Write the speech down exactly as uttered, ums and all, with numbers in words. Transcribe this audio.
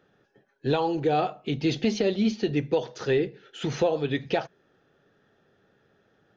Langa était spécialiste des portraits sous forme de cartes.